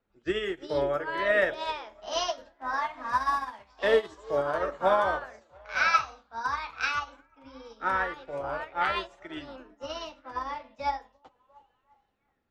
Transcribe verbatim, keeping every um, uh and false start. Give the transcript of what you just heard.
G for grape. H for horse. H for horse. I for ice cream. I for ice cream. J for jug.